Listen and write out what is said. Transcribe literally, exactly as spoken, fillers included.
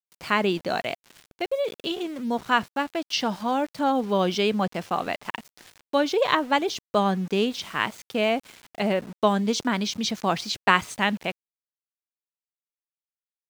تری داره. ببینید این مخفف چهار تا واژه متفاوت هست. واژه اولش باندیج هست که باندیج معنیش میشه فارسیش بستن فکر